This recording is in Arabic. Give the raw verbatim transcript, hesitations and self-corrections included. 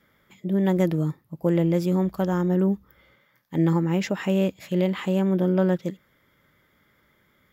دون جدوى، وكل الذي هم قد عملوه أنهم عاشوا حياة خلال حياة مضللة